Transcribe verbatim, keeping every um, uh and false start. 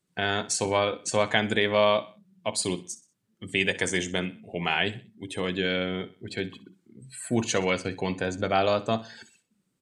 Szóval, szóval Kandreva abszolút védekezésben homály, úgyhogy, úgyhogy furcsa volt, hogy Conte ezt bevállalta.